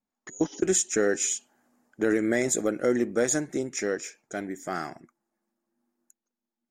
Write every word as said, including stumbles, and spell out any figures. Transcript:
Close to this church, the remains of an early Byzantine church can be found.